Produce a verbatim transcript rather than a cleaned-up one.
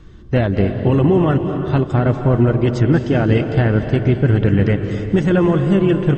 Däldi. Ol umuman halkara forumlar geçirmek ýaly käbir teklipler hödürleri. Meselem ol her ýyl